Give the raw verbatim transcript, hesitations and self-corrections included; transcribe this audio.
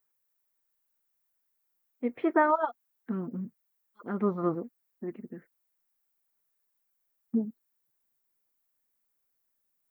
え、ピザは、うんうん。あ、どうぞどうぞ。続けてください。うん。